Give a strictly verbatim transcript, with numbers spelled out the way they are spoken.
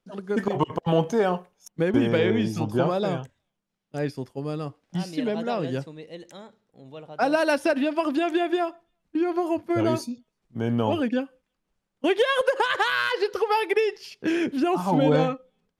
On peut pas monter, hein. Mais oui, bah oui, ils sont trop malins. Ah, ils sont trop malins. Ici, même là, regarde. Si on met L un, on voit le radar. Ah là, la salle, viens voir, viens, viens, viens. Viens voir un peu là. Mais non. Oh, regarde. Regarde. J'ai trouvé un glitch. Viens, on se met là.